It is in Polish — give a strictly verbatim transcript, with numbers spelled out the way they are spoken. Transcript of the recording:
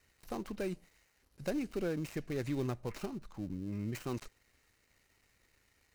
Mam tutaj pytanie, które mi się pojawiło na początku, myśląc